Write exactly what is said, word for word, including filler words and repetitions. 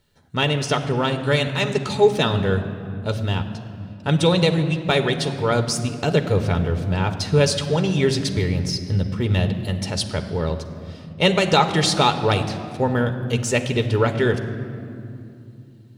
My name is Doctor Ryan Gray, and I'm the co-founder of Mappd. I'm joined every week by Rachel Grubbs, the other co-founder of Mappd, who has twenty years experience in the pre-med and test prep world, and by Doctor Scott Wright, former executive director of